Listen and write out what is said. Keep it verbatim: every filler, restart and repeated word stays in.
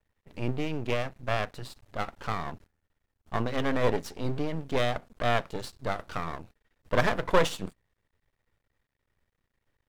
indian gap baptist dot com. On the internet, it's indian gap baptist dot com. But I have a question.